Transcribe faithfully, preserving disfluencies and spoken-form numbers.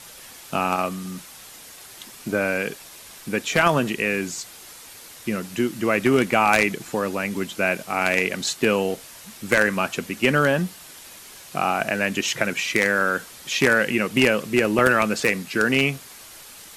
Um, the the challenge is, you know, do do I do a guide for a language that I am still very much a beginner in, uh, and then just kind of share share you know be a be a learner on the same journey